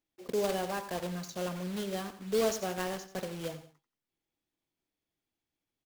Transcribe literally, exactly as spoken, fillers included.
crua de vaca d'una sola munyida dues vegades per dia.